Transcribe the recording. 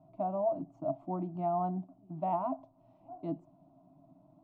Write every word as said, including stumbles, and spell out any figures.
kettle. It's a forty gallon vat. It's